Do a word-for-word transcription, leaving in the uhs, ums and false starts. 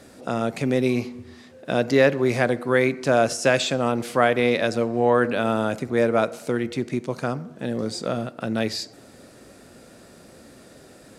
uh, committee uh, did. We had a great uh, session on Friday as a ward. Uh, I think we had about thirty-two people come, and it was uh, a nice